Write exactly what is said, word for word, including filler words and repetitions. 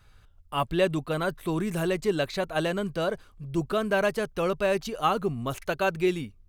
आपल्या दुकानात चोरी झाल्याचे लक्षात आल्यानंतर दुकानदाराच्या तळपायाची आग मस्तकात गेली.